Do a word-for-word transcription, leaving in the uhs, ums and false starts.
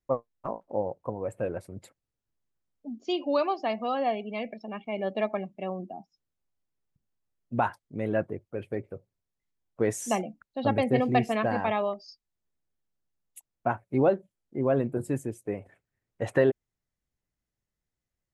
¿no? ¿O cómo va a estar el asunto? Sí, juguemos al juego de adivinar el personaje del otro con las preguntas. Va, me late, perfecto. Pues Dale, yo ya cuando pensé en estés un personaje lista, para vos. va, igual, igual, entonces, este, está el